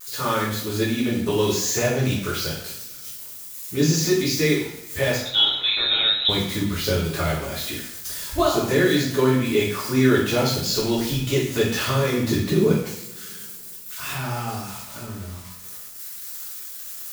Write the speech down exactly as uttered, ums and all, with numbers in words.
times was it even below seventy percent. Mississippi State passed zero point two percent of the time last year. Well, so there is going to be a clear adjustment. So will he get the time to do it? Uh, I don't know.